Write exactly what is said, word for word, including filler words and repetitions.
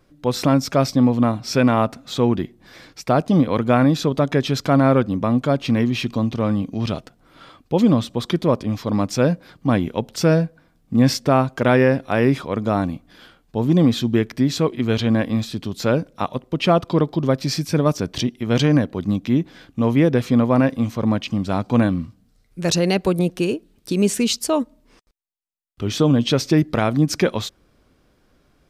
Poslanecká sněmovna, Senát, soudy. Státními orgány jsou také Česká národní banka či Nejvyšší kontrolní úřad. Povinnost poskytovat informace mají obce, města, kraje a jejich orgány. Povinnými subjekty jsou i veřejné instituce a od počátku roku dva tisíce dvacet tři i veřejné podniky nově definované informačním zákonem. Veřejné podniky? Tím myslíš co? To jsou nejčastěji právnické osoby.